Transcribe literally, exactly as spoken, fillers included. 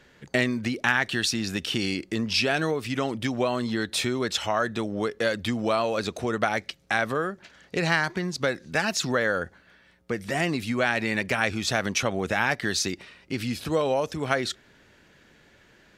And the accuracy is the key. In general, if you don't do well in year two, it's hard to w uh, do well as a quarterback ever. It happens, but that's rare. But then if you add in a guy who's having trouble with accuracy, if you throw all through high school,